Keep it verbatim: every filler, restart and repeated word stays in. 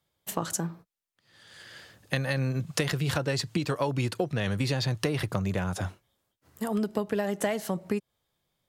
afwachten. En, en tegen wie gaat deze Peter Obi het opnemen? Wie zijn zijn tegenkandidaten? Ja, om de populariteit van Peter